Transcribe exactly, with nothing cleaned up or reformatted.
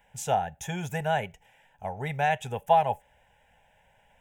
Side Tuesday night, a rematch of the Final